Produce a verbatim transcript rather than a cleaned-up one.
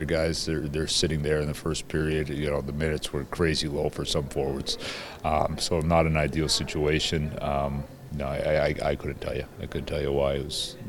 The guys, they're, they're sitting there in the first period. You know, the minutes were crazy low for some forwards. Um, so not an ideal situation. Um, no, I, I, I couldn't tell you. I couldn't tell you why. It was